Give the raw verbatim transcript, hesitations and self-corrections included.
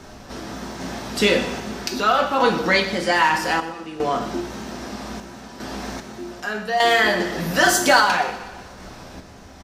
Two. So I would probably break his ass at one v one. And then this guy